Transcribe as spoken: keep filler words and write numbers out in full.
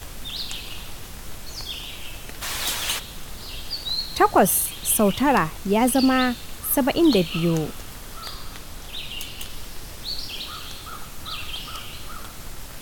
Takwas sau tara ya zama saba'in da biyu.